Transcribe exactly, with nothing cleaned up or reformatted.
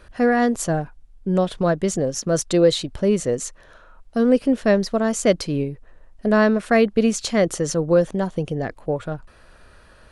Her answer, "Not my business, must do as she pleases," only confirms what I said to you, and I am afraid Biddy's chances are worth nothing in that quarter.